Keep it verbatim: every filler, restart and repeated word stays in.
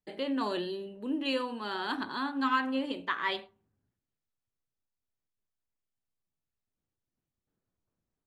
cái nồi bún riêu mà hả, ngon như hiện tại.